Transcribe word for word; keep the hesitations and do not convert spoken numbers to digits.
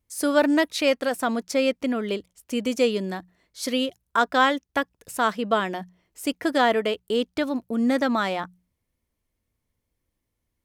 സുവർണ്ണക്ഷേത്ര സമുച്ചയത്തിനുള്ളിൽ സ്ഥിതിചെയ്യുന്ന ശ്രീ അകാൽ തക്ത് സാഹിബാണ് സിഖുകാരുടെ ഏറ്റവും ഉന്നതമായ